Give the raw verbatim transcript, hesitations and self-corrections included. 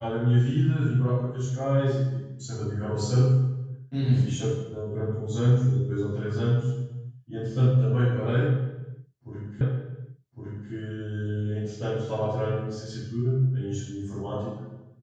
a minha vida, vim para, para Cascais e comecei a praticar o surf e Uhum. fiz surf durante, durante uns anos, durante dois ou três anos, e entretanto também parei, porque, porque entretanto estava a tirar a minha licenciatura em Engenharia Informática